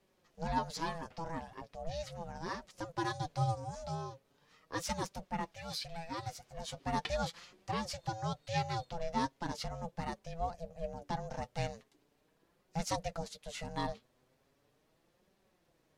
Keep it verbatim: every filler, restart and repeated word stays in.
Ya usaron la torre al turismo, ¿verdad? Están parando a todo el mundo. Hacen hasta operativos ilegales. Los operativos, Tránsito no tiene autoridad para hacer un operativo y, y montar un retén. Es anticonstitucional.